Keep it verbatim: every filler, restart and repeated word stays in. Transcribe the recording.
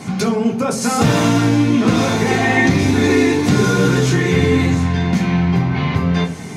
Don't the sun look angry through the trees?